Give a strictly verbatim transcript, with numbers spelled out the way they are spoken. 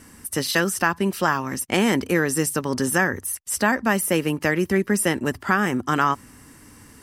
to show-stopping flowers and irresistible desserts. Start by saving thirty-three percent with Prime on all